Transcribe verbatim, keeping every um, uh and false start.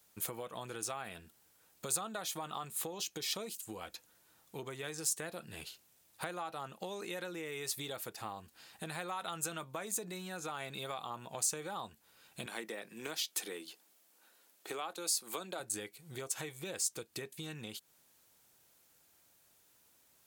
für was andere sagen. Besonders wenn ein falsch beschuldigt wird. Aber Jesus tät das nicht. Er lässt an all ihre Lehres wieder vertellen. Und er lässt an seine beise Dinge sein über am aus sie wollen. Und er tät nicht trägt. Pilatus wundert sich, weil er wisst, dass das wir nicht